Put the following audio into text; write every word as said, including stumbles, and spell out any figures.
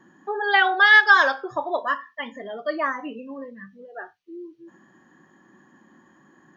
คือมันเร็วมากอะแล้วคือเขาก็บอกว่าแต่งเสร็จแล้วเราก็ย้ายไปอยู่ที่นู่นเลยนะคือแบบ